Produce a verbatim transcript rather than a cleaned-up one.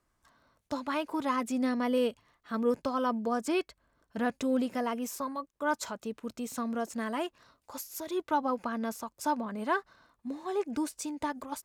तपाईँको राजीनामाले हाम्रो तलब बजेट र टोलीका लागि समग्र क्षतिपूर्ति संरचनालाई कसरी प्रभाव पार्न सक्छ भनेर म अलिक दुश्चिन्ताग्रस्त छु।